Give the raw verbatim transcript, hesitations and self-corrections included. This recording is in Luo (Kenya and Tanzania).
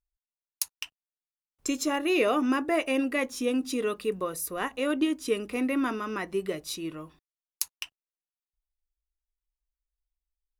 Tich ariyo ma be en ga chieng' chiro Kiboswa e odiechieng' kende ma mama dhiga chiro.